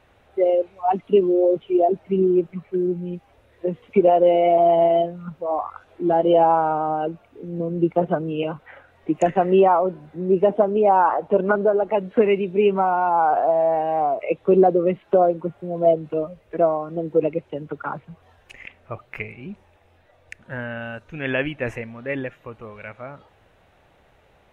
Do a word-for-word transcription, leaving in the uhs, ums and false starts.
eh, altre voci, altri profumi, respirare, non so, l'aria non di casa mia. Di casa mia, di casa mia, tornando alla canzone di prima, eh, è quella dove sto in questo momento, però non quella che sento casa. Ok. Uh, tu nella vita sei modella e fotografa.